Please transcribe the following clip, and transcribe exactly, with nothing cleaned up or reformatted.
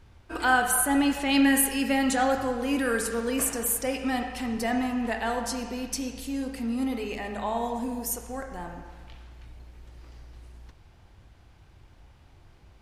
Of semi-famous evangelical leaders released a statement condemning the L G B T Q community and all who support them.